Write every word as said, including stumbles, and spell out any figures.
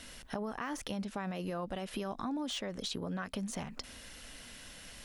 I will ask Aunt if I may go, but I feel almost sure that she will not consent.